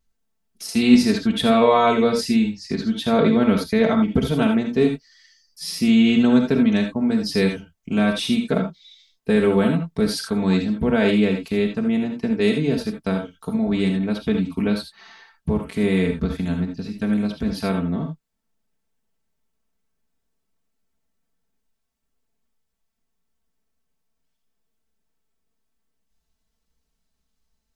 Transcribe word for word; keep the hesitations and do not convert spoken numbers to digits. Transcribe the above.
Sí, sí he escuchado algo así, sí he escuchado, y bueno, es que a mí personalmente sí no me termina de convencer la chica, pero bueno, pues como dicen por ahí, hay que también entender y aceptar cómo vienen las películas, porque pues finalmente así también las pensaron, ¿no?